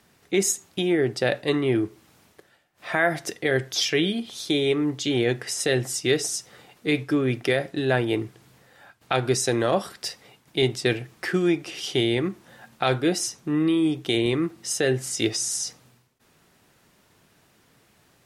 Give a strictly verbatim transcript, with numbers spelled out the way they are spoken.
Is airde inniu. Thart ar trí chéim déag Celsius i gcúige laghyn, agus an ocht idir cúig chéim agus ní chéim Celsius.